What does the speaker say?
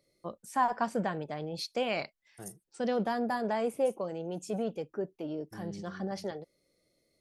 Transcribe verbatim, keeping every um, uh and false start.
サーカス団みたいにして、はい、それをだんだん大成功に導いていくっていう感じの話なんです。